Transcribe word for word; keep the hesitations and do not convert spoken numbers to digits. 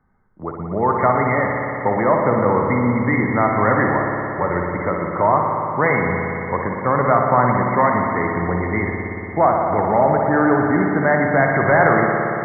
with more coming in. But we also know a B E V is not for everyone, whether it's because of cost, range, or concern about finding a charging station when you need it. Plus, the raw materials used to manufacture batteries